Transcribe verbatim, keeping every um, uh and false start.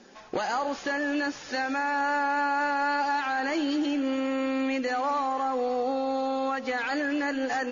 وأرسلنا السماء عليهم مدرارا وجعلنا الأنهار